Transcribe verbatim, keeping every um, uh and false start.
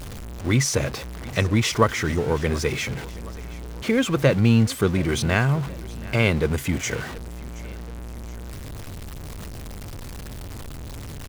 reset, and restructure your organization. Here's what that means for leaders now and in the future.